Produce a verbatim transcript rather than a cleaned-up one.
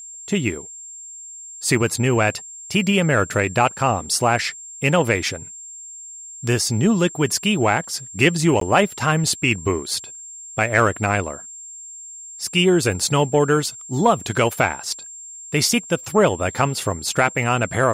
to you. See what's new at tdameritrade.com slash innovation. This new liquid ski wax gives you a lifetime speed boost. By Eric Nyler. Skiers and snowboarders love to go fast. They seek the thrill that comes from strapping on a pair of